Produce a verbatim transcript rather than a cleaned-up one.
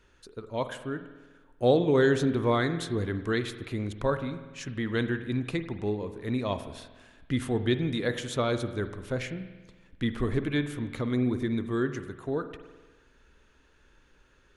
At Oxford, all lawyers and divines who had embraced the king's party should be rendered incapable of any office, be forbidden the exercise of their profession, be prohibited from coming within the verge of the court,